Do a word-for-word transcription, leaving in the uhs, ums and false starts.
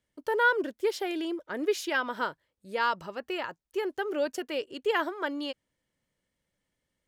नूतनां नृत्यशैलीम् अन्विष्यामः, या भवते अत्यन्तं रोचते इति अहं मन्ये।